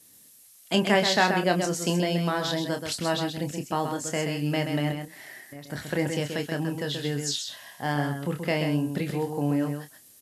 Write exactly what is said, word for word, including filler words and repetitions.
encaixar, digamos assim, na imagem da personagem principal da série Mad Men. Esta referência é feita muitas vezes uh, por quem privou com ele.